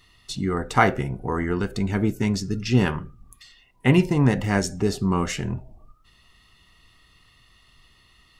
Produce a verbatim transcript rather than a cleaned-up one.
you're typing or you're lifting heavy things at the gym, anything that has this motion